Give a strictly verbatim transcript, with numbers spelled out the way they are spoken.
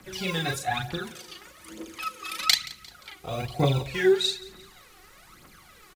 fifteen minutes after, uh, coil appears.